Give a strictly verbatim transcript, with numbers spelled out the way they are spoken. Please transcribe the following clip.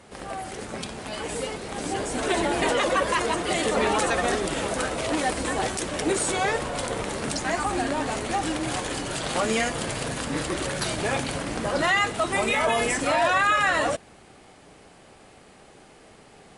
Monsieur, on y est. Yes.